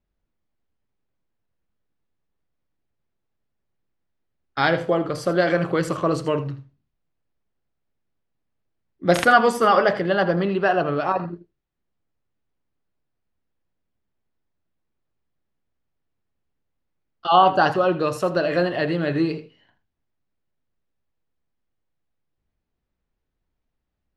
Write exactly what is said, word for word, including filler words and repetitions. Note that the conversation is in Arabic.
عارف وائل جسار ليه اغاني كويسه خالص برضه. بس انا بص، انا اقول لك اللي انا بميل لي بقى لما ببقى قاعد. اه، بتاعت وائل جسار ده الاغاني القديمه دي.